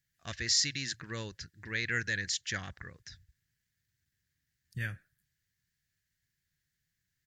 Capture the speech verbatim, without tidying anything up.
of a city's growth greater than its job growth. Yeah.